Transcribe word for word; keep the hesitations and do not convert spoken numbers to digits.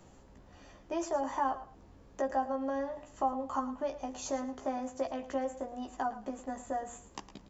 This will help the government form concrete action plans to address the needs of businesses.